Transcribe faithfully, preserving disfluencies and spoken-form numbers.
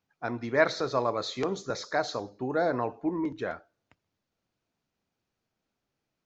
Amb diverses elevacions d'escassa altura en el punt mitjà.